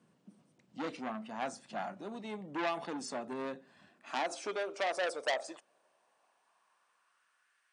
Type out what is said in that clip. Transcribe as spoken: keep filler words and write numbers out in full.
یک رو هم که حذف کرده بودیم، دو هم خیلی ساده حذف شده، چون اصلا اسم تفسیر